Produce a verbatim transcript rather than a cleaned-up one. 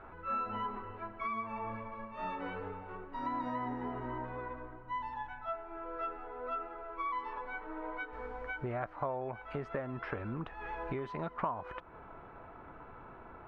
The F-hole is then trimmed using a craft.